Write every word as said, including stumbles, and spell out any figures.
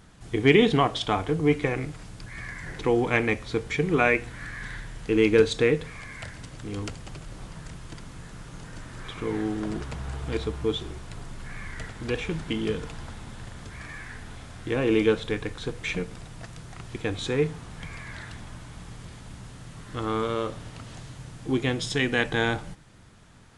If it is not started, we can throw an exception like illegal state. New throw, I suppose there should be a yeah illegal state exception, you can say. Uh, we can say that uh,